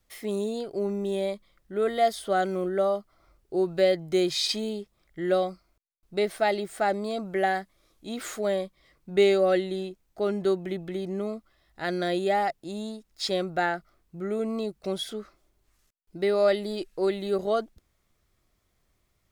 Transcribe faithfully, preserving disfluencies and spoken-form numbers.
Fii umie lolɛsuanu lɔ obɛdeshi lɔ befalifamien bla ifuen behɔli kondoblibli nu anaya i tiɛnba bluni kunsu behɔli oli road